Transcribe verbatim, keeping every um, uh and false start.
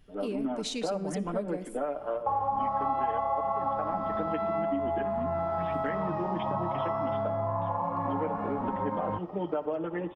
Iya, the shooting was in progress.